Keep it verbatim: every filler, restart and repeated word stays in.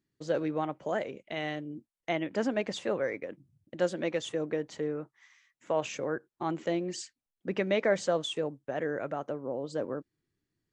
that we want to play, and and it doesn't make us feel very good. It doesn't make us feel good to fall short on things. We can make ourselves feel better about the roles that we're